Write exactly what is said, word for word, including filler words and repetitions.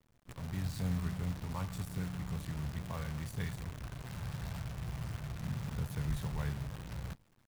From Pilsen return to Manchester because he will be father in this day. So that's the reason why